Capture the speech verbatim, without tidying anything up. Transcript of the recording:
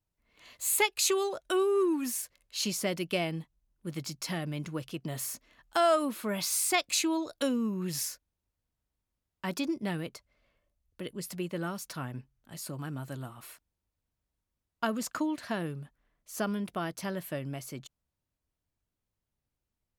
"Sexual ooze," she said again, with a determined wickedness. "Oh, for a sexual ooze." I didn't know it, but it was to be the last time I saw my mother laugh. I was called home, summoned by a telephone message.